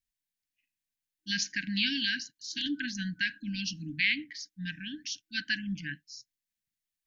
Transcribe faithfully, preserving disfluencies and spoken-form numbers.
Les carnioles solen presentar colors groguencs, marrons o ataronjats.